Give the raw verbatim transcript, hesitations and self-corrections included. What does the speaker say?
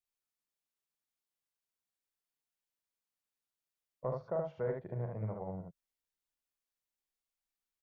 Oskar schwelgt in Erinnerungen.